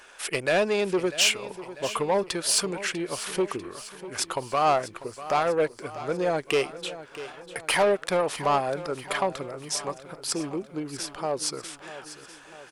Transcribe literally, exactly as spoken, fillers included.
If in any individual, locomotive symmetry of figure is combined with direct and linear gait, a character of mind and countenance not absolutely repulsive,